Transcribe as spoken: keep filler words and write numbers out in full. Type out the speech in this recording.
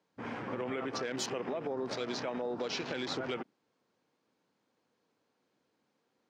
რომლებიც ემსხვერპლა ბოლო წლების განმავლობაში ხელისუფლების